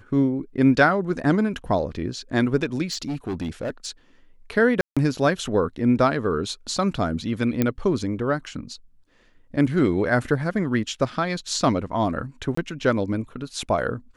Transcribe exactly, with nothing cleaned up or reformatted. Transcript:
who, endowed with eminent qualities and with at least equal defects, carried on his life's work in divers, sometimes even in opposing directions, and who, after having reached the highest summit of honor to which a gentleman could aspire,